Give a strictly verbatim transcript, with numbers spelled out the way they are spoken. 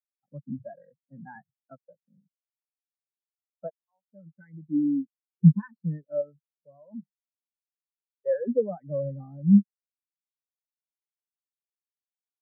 looking better, and that upsets me. But also I'm trying to be compassionate of, well, there is a lot going on.